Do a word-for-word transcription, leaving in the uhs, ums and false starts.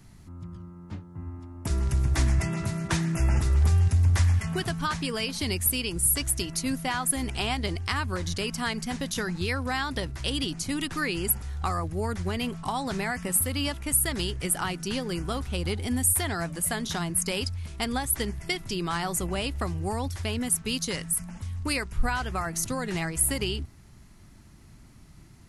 With a population exceeding sixty-two thousand and an average daytime temperature year-round of eighty-two degrees, our award-winning All-America city of Kissimmee is ideally located in the center of the Sunshine State and less than fifty miles away from world-famous beaches. We are proud of our extraordinary city.